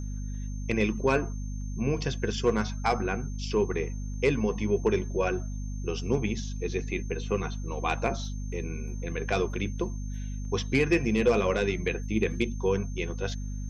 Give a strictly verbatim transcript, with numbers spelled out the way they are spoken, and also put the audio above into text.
en el cual muchas personas hablan sobre el motivo por el cual los newbies, es decir, personas novatas en el mercado cripto, pues pierden dinero a la hora de invertir en Bitcoin y en otras